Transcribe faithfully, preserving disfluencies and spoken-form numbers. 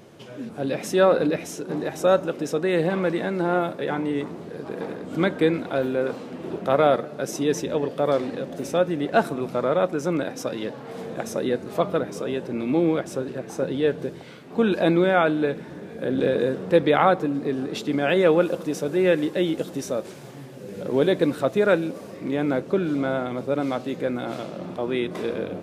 الإحصاء الإحصاءات الاقتصادية هامة لأنها يعني تمكن القرار السياسي أو القرار الاقتصادي لأخذ القرارات. لازمنا إحصائيات، إحصائيات الفقر، إحصائيات النمو، إحصائيات كل أنواع التبعات الاجتماعية والاقتصادية لأي اقتصاد. ولكن خطيرة لأن كل ما مثلا نعطيك أنا قضية